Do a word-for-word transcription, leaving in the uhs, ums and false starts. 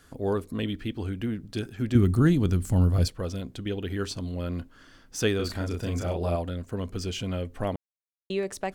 or maybe people who do, do who do agree with the former vice president, to be able to hear someone say those, those kinds of things out loud and from a position of prominence. Do you expect